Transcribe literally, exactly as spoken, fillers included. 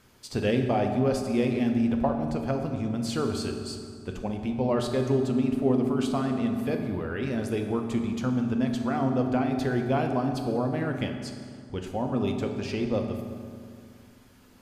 Today by U S D A and the Department of Health and Human Services. The twenty people are scheduled to meet for the first time in February as they work to determine the next round of dietary guidelines for Americans, which formerly took the shape of the